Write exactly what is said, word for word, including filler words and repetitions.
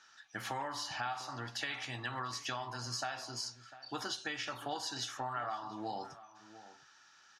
The force has undertaken numerous joint exercises with special forces from around the world.